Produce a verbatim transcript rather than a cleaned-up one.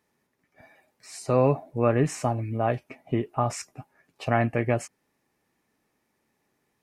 "So what is Salem like?" he asked, trying to guess.